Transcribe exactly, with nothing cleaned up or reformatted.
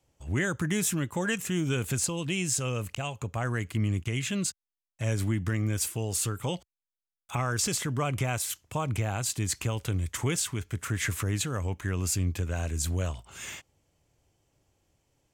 We are produced and recorded through the facilities of Calcopyrate Communications as we bring this full circle. Our sister broadcast podcast is Kelton a Twist with Patricia Fraser. I hope you're listening to that as well.